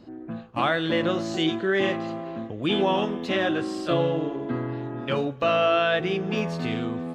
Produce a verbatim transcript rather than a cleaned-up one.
Our little secret we won't tell a soul. Nobody needs to